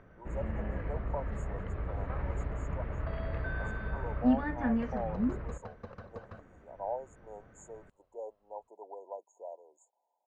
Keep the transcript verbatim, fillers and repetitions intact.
There was evidently no party slaves planned for his destruction, as he blew a long hard call on his whistle, and then he and all his men, save the dead, melted away like shadows.